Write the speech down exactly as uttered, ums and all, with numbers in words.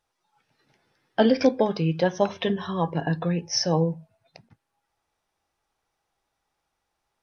A little body doth often harbour a great soul.